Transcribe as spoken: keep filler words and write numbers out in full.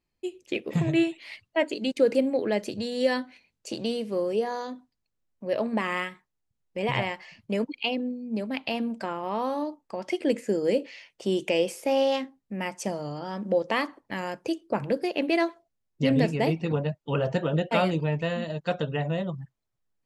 Chị cũng không đi. Là chị đi chùa Thiên Mụ là chị đi ờ, chị đi với ờ, với ông bà. Với lại Dạ. là nếu mà em nếu mà em có có thích lịch sử ấy thì cái xe mà chở Bồ Tát ờ, Thích Quảng Đức ấy em biết không? Dạ Kim biết, Đật dạ biết đấy. Thích Quảng Đức. Ủa là Thích Quảng Đức có Đấy, liên quan tới, có từng ra Huế luôn hả?